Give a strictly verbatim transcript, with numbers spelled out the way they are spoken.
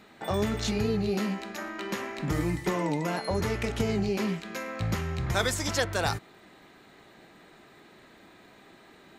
お家に文法はお出かけに食べ過ぎちゃったら